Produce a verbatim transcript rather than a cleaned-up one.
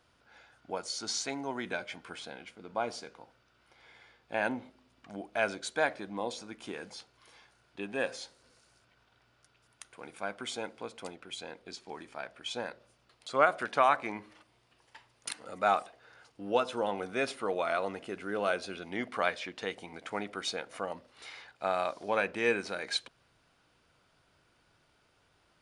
What's the single reduction percentage for the bicycle? And as expected, most of the kids did this. twenty-five percent plus twenty percent is forty-five percent. So after talking about what's wrong with this for a while, and the kids realize there's a new price you're taking the twenty percent from, uh, what I did is I explained